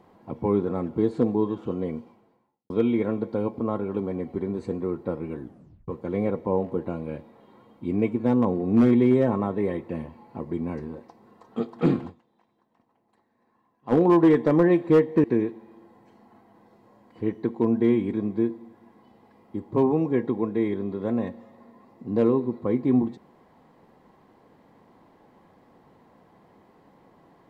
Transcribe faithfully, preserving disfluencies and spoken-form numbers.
அப்பொழுது நான் பேசும்போது சொன்னேன், முதல் இரண்டு தகப்பனார்களும் என்னை பிரிந்து சென்று விட்டார்கள், இப்போ கலைஞரப்பாவும் போயிட்டாங்க, இன்றைக்கி தான் நான் உண்மையிலேயே அனாதை ஆயிட்டேன் அப்படின்னு அழுத. அவங்களுடைய தமிழை கேட்டு கேட்டுக்கொண்டே இருந்து இப்போவும் கேட்டுக்கொண்டே இருந்து தானே இந்த அளவுக்கு பைத்தியம் முடிச்சு